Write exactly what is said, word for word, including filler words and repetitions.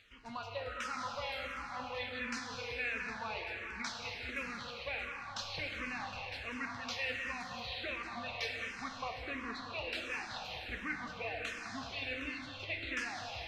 On my third time around, I'm waving more than hands away. You get killers back, children out. I'm ripping heads off from sharp niggas with my fingers so fast. The grip was bad. You see the least picture out.